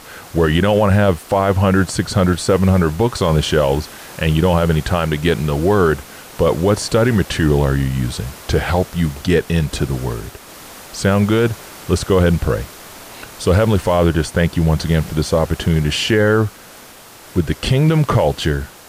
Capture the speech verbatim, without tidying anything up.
where you don't want to have five hundred, six hundred, seven hundred books on the shelves and you don't have any time to get in the Word. But what study material are you using to help you get into the Word? Sound good? Let's go ahead and pray. So Heavenly Father, just thank you once again for this opportunity to share with the kingdom culture